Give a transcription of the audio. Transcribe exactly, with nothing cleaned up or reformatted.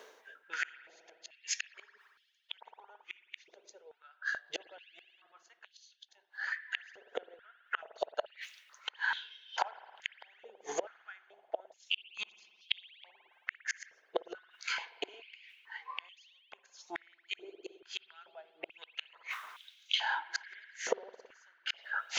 structure होगा जो number से कंस्ट्रक्ट करने का प्राप्त होता है और only one binding points in each मतलब एक एक्स में एक ही बार बाइंडिंग होता है फ्लोर्स की संख्या